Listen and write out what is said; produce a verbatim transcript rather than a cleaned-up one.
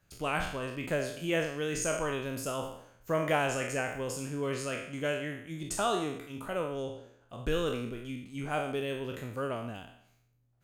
splash plays because he hasn't really separated himself from guys like Zach Wilson, who are just like, you guys, you're, you can tell you incredible ability, but you, you haven't been able to convert on that.